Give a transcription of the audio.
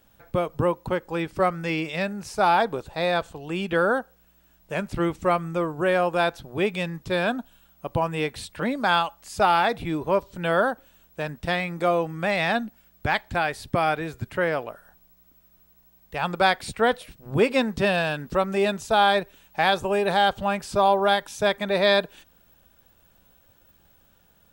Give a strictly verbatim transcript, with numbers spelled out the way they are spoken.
But broke quickly from the inside with Half Leader. Then through from the rail, that's Wigginton. Up on the extreme outside, Hugh Hoofner. Then Tango Man. Back tie spot is the trailer. Down the back stretch, Wigginton from the inside has the lead a half length. Solrak second ahead.